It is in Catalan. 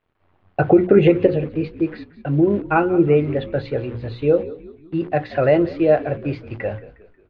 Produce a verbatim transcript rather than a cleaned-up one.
Acull projectes artístics amb un alt nivell d'especialització i excel·lència artística.